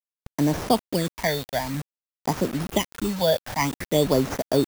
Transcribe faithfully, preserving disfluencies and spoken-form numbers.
and a software program that exactly works out their way to